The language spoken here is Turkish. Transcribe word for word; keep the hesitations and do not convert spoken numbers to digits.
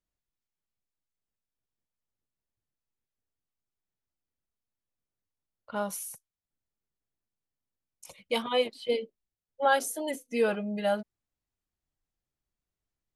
Kas. Ya hayır şey. Ulaşsın istiyorum biraz.